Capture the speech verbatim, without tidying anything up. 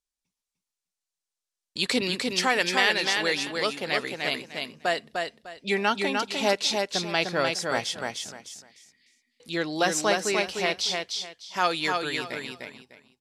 You can you can try to manage, manage where you where look you and everything, and everything, but but you're not you're going not to catch, catch the micro expressions. You're less, you're likely, less likely to catch, catch how you're how breathing. You're breathing.